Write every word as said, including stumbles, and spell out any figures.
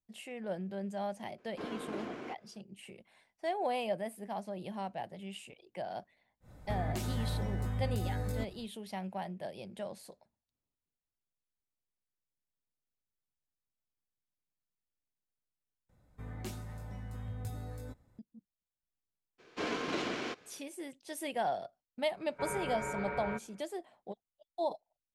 去伦敦之后才对艺术很感兴趣，所以我也有在思考说以后要不要再去学一个呃艺术，跟你一样就是艺术相关的研究所。其实就是一个没有没有不是一个什么东西，就是我我